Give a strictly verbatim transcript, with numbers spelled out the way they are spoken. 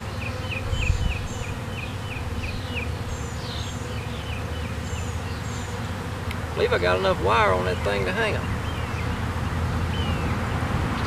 I believe I got enough wire on that thing to hang them.